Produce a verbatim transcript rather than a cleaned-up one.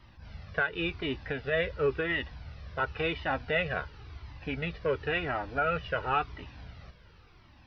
Ta'iti kaze obid, bakesh abdeha, ki mitzvoteha lo shahabti.